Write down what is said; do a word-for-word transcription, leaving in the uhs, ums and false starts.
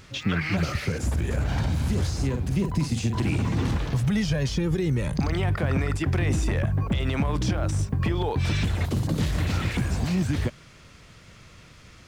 Нашествие. Версия две тысячи три. В ближайшее время. Маниакальная депрессия. Animal Jazz. Пилот. Музыка.